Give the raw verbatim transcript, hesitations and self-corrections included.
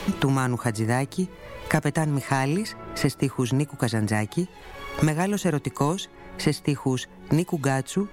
του Μάνου Χατζηδάκη, Καπετάν Μιχάλης σε στίχους Νίκου Καζαντζάκη, Μεγάλος Ερωτικός σε στίχους Νίκου Γκάτσου